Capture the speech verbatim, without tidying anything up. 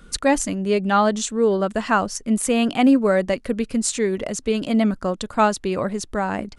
transgressing the acknowledged rule of the house in saying any word that could be construed as being inimical to Crosby or his bride.